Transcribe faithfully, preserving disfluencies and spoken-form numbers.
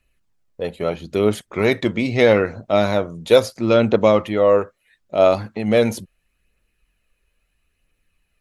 Thank you, Ashutosh. Great to be here. I have just learned about your uh, immense